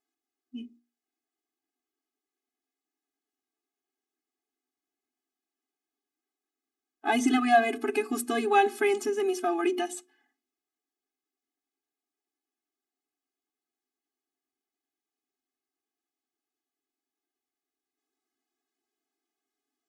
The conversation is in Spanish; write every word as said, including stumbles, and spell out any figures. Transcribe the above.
Ay, sí la voy a ver porque justo igual Friends es de mis favoritas.